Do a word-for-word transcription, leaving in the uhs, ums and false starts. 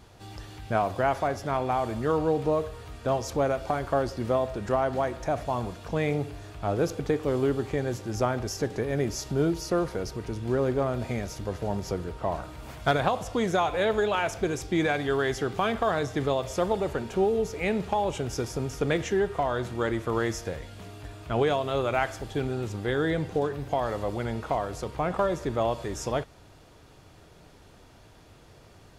Now, if graphite's not allowed in your rule book, don't sweat it. Pine Car's developed a dry white Teflon with cling. Uh, this particular lubricant is designed to stick to any smooth surface, which is really going to enhance the performance of your car. Now, to help squeeze out every last bit of speed out of your racer, Pine Car has developed several different tools and polishing systems to make sure your car is ready for race day. Now, we all know that axle tuning is a very important part of a winning car, so Pine Car has developed a select